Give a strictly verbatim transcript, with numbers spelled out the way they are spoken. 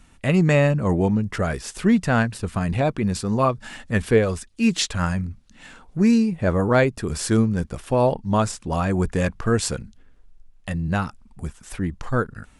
Any man or woman tries three times to find happiness in love and fails each time, we have a right to assume that the fault must lie with that person and not with the three partner.